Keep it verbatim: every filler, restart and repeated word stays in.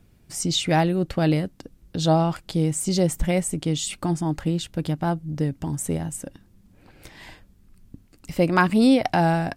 Si je suis allée aux toilettes, genre que si je stresse et que je suis concentrée, je suis pas capable de penser à ça. Fait que Marie, euh,